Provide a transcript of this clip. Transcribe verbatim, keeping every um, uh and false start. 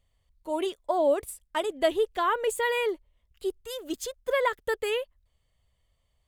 कोणी ओट्स आणि दही का मिसळेल? किती विचित्र लागतं ते.